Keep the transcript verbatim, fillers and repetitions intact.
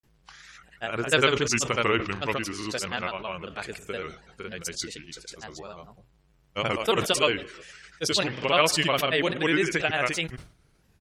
And there's been stuff that open in front of us also on the back of the, the notice as well. Uh, so, so, this one, but I'll ask you, what, what it is to adding